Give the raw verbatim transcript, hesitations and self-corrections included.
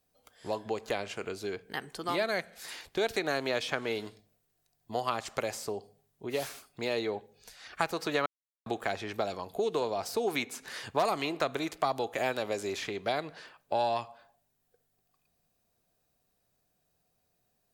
Vakbottyán söröző. Nem tudom. Ilyenek. Történelmi esemény, Mohács Presszó, ugye? Milyen jó. Hát ott ugye a bukás is bele van kódolva, a szóvic, valamint a brit pubok elnevezésében a